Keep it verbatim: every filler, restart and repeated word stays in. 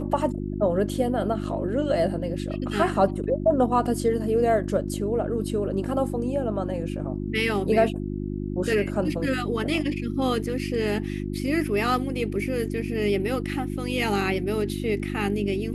发紧了，我说天呐，那好热呀！它那个时候还好，九月份的话，它其实它有点转秋了，入秋了。你看到枫叶了吗？那个时候没有，应该是不是看枫叶？就是我那个时候就是，其实主要目的不是就是也没有看枫叶啦，也没有去看那个樱。